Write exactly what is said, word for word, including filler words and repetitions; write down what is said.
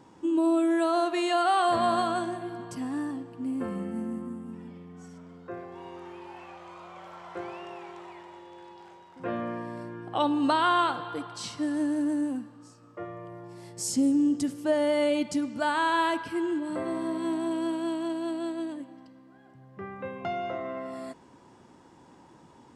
More of your darkness, all my pictures seem to fade to black and white.